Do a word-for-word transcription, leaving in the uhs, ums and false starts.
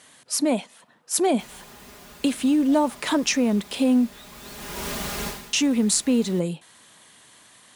Smith, Smith, if you love country and king, shew him speedily.